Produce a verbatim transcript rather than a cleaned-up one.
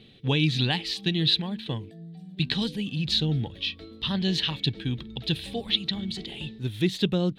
weighs less than your smartphone. Because they eat so much, pandas have to poop up to forty times a day. The Vistabel